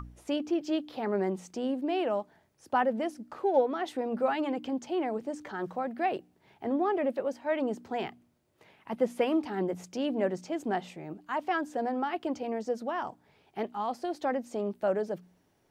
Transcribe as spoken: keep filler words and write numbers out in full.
C T G cameraman Steve Madel spotted this cool mushroom growing in a container with his Concord grape and wondered if it was hurting his plant. At the same time that Steve noticed his mushroom, I found some in my containers as well, and also started seeing photos of